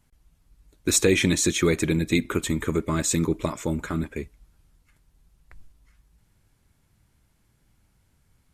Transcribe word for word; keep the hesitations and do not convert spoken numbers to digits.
The station is situated in a deep cutting covered by a single platform canopy.